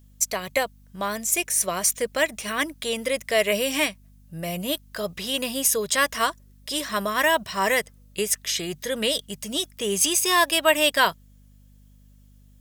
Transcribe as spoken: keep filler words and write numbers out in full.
Startup मानसिक स्वास्थ्य पर ध्यान केंद्रित कर रहे हैं। मैंने कभी नहीं सोचा था कि हमारा भारत इस क्षेत्र में इतनी तेजी से आगे बढ़ेगा।